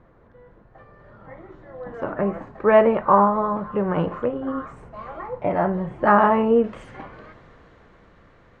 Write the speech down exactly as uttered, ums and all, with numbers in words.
So I spread it all through my face and on the sides.